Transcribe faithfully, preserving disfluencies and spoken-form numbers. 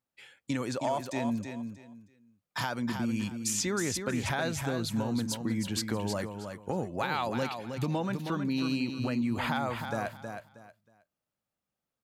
you know, is you know, often, often having to having be, to be serious, serious, but he has, but he those, has moments those moments where you just, where you go, just like, go like, oh, wow. wow. Like, like the moment, the moment for me, when you, when you have, have that, that,